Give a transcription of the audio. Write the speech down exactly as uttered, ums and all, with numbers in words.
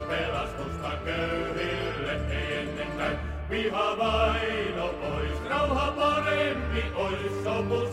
Pelastusta köyhille ei ennen näy. Viha vaino pois, rauha parempi ois, sopu